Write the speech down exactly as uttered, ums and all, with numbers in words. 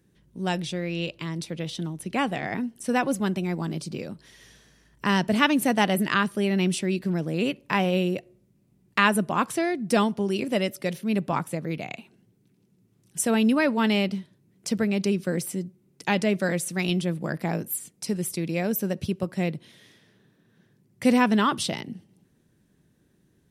luxury and traditional together. So that was one thing I wanted to do. Uh, but having said that, as an athlete, and I'm sure you can relate, I, as a boxer, don't believe that it's good for me to box every day. So I knew I wanted to bring a diverse, a diverse range of workouts to the studio so that people could, could have an option.